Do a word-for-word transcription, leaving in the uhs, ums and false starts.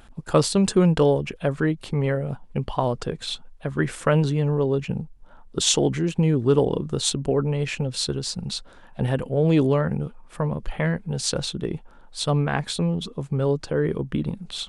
Accustomed to indulge every chimera in politics, every frenzy in religion, the soldiers knew little of the subordination of citizens, and had only learned from apparent necessity some maxims of military obedience.